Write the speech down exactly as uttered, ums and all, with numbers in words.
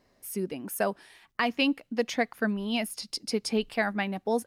soothing. So I think the trick for me is to, to take care of my nipples